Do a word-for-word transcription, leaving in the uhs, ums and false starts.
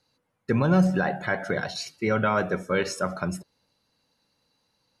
The Monothelite Patriarch Theodore the First of Constantinople